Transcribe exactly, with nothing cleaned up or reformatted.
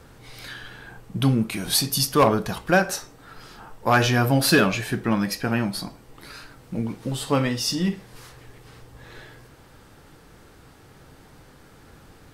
Donc, cette histoire de Terre plate, ouais, j'ai avancé, hein, j'ai fait plein d'expériences. Hein. Donc, on se remet ici.